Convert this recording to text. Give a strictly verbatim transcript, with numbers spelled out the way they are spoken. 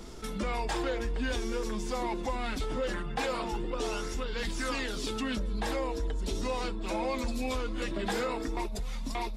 No better yet, let us all buy and pray together. They say it's streets and numbers, and God's the only one that can help.